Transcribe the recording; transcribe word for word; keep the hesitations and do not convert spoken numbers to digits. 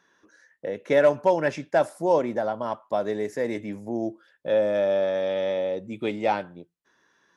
eh, che era un po' una città fuori dalla mappa delle serie tivù eh, di quegli anni.